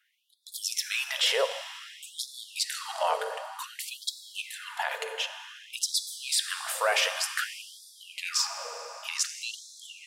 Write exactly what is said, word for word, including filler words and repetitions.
It's made to chill. He's cool-lockered, couldn't fit into a package. It's as refreshing as the case. It is legal.